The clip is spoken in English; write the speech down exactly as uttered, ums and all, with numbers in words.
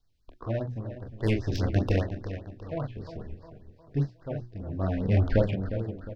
glancing at the faces of the dead, cautiously, distrusting my impression.